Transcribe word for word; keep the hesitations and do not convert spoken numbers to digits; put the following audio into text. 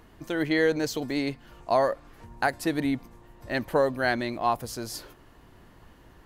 Through here, and this will be our activity and programming offices.